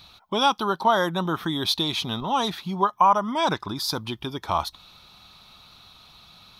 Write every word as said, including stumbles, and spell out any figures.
Without the required number for your station in life, you were automatically subject to the cost.